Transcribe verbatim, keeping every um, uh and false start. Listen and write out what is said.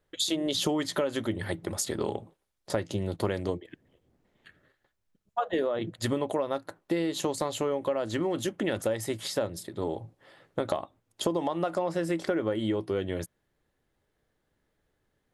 中心に小いちから塾に入ってますけど、最近のトレンドを見る。までは自分の頃はなくて、小さん、小よんから自分も塾には在籍してたんですけど、なんか、ちょうど真ん中の成績取ればいいよと親に言われて、